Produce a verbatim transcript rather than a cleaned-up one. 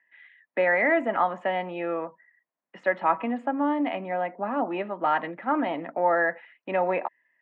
barriers, and all of a sudden you start talking to someone and you're like, wow, we have a lot in common, or, you know, we